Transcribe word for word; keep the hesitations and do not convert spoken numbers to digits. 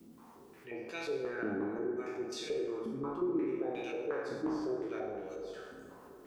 Nel caso di una ripartizione dei consumatori dipende dal prezzo fissato dalla lavorazione.